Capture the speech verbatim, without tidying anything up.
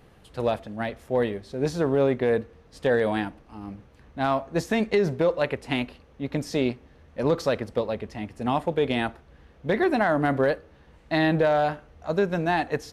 to left and right for you. So this is a really good stereo amp. Um, now this thing is built like a tank. You can see it looks like it's built like a tank. It's an awful big amp, bigger than I remember it, and uh, other than that, it's